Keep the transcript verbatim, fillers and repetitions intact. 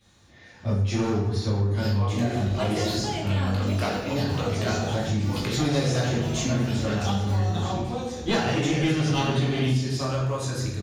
of Job, so we're kind of in two different places. Um, you got it. Yeah, it's got it. Actually, so that's actually two different starts. Yeah, I think it gives us an opportunity to start that process.